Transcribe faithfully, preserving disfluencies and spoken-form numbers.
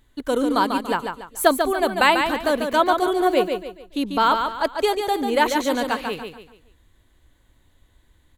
करून मागितला, संपूर्ण बँक खातं रिकामं करून नव्हे, ही बाब अत्यंत निराशाजनक आहे.